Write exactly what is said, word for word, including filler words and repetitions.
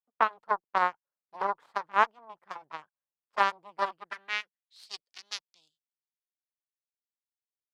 ꯄꯥꯡꯊꯣꯛꯄ ꯂꯣꯛ ꯁꯚꯥꯒꯤ ꯃꯤꯈꯜꯗ ꯆꯥꯟꯗꯤꯒꯔꯒꯤꯗꯃꯛ ꯁꯤꯠ ꯑꯃ ꯄꯤ꯫